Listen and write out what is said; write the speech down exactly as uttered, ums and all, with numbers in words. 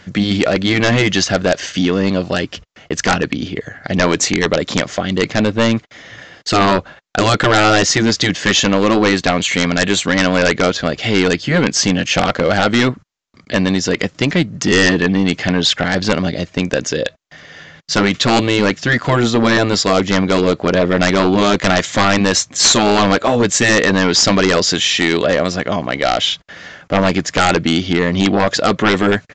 be like, you know how you just have that feeling of like, it's got to be here. I know it's here, but I can't find it kind of thing. So I look around, I see this dude fishing a little ways downstream, and I just randomly like go to him like, hey, like, you haven't seen a Chaco, have you? And then he's like, I think I did. And then he kind of describes it. I'm like, I think that's it. So he told me like three quarters of the way on this log jam, go look, whatever. And I go look, and I find this sole. I'm like, oh, it's it. And then it was somebody else's shoe. Like, I was like, oh my gosh. But I'm like, it's got to be here. And he walks upriver,